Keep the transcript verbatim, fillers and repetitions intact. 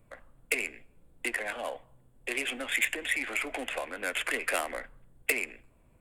één. Ik herhaal. Er is een assistentieverzoek ontvangen uit spreekkamer. één.